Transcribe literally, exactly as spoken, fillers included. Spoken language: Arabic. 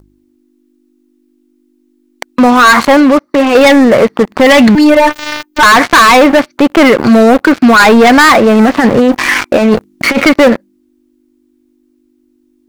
ما هو عشان بصي هي السلسلة كبيرة، فعارفة عايزة افتكر مواقف معينة، يعني مثلا ايه، يعني فكرة